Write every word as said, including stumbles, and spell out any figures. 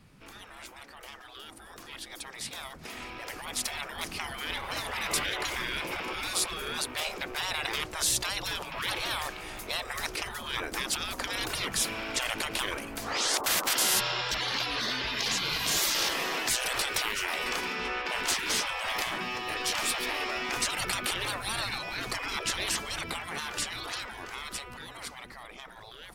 Racing Attorneys here in the great state of North Carolina. We're going to take those laws being debated at the state level right here in North Carolina. That's all coming up next. Seneca County. Seneca County. And Joseph Haber. Seneca County Radio. Welcome out, Chase Whitaker. I'm Joe Haber. I'll take Bruno's Whitaker and Haber live